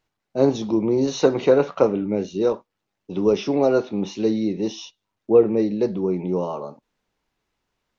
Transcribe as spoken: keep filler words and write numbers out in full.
Anezgum-is amek ara tqabel Maziɣ, d wacu ara temmeslay yid-s war ma yella-d wayen yuɛren.